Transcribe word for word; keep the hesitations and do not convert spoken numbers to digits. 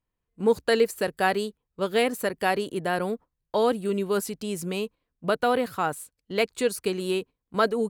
مختلف سرکاری و غیر سرکاری اداروں اور یونیورسٹیز میں بطور خاص لیکچرز کے لیے مدعو